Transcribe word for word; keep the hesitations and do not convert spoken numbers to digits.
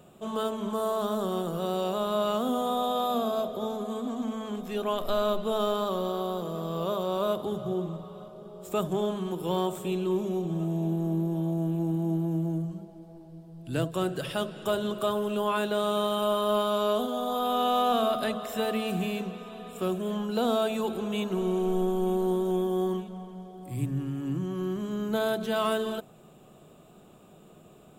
ما أنذر آباؤهم فهم غافلون لقد حق القول على أكثرهم فهم لا يؤمنون إنا جعلنا